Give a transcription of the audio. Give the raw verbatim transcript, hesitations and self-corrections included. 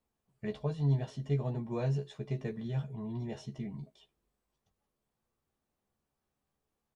Les trois universités grenobloises souhaitent établir une université unique.